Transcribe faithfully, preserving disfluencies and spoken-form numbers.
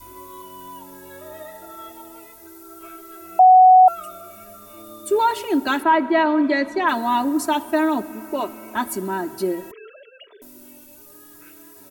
Tuwo Shinkafa jẹ́ oúnjẹ tí àwọn Haúsá fẹ́ràn púpọ̀ láti máa jẹ.